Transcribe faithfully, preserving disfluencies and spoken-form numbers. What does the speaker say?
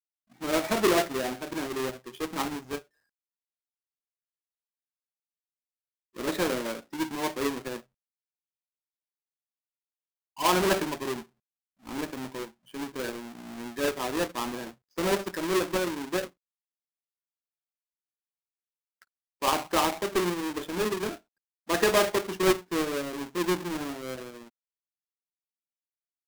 انا بحب الاكل يعني بحب نعمل ايه انت شايفنا عامل ازاي يا باشا تيجي تنور في اي مكان اه انا اعمل لك المكرونه اعمل لك المكرونه عشان انت من جاي عاديه فاعملها لك بس انا بس اكمل لك بقى الباقي فهتحط البشاميل ده بعد كده بقى تحط شويه من فوق جبنه